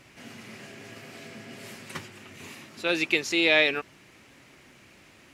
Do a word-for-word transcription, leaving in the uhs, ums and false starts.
So as you can see, I